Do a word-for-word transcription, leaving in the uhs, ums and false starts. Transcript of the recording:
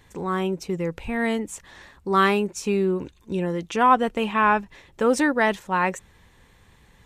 lying to their parents, lying to, you know, the job that they have. Those are red flags.